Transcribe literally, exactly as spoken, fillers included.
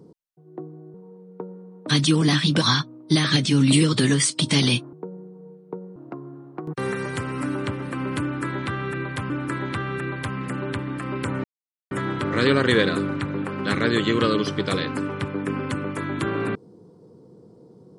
Radio La Ribera, la radio Lure de l'Hospitalet. Radio La Ribera, la ràdio lliure de l'Hospitalet.